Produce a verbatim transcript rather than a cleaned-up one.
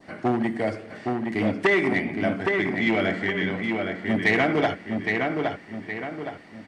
públicas, públicas que integren que la integren perspectiva de género, integrándolas, integrándolas, integrándolas.